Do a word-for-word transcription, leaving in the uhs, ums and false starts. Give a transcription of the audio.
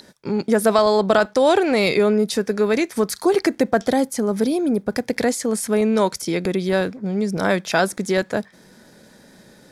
Я сдавала лабораторный, и он мне что-то говорит, вот сколько ты потратила времени, пока ты красила свои ногти? Я говорю, я, ну, не знаю, час где-то.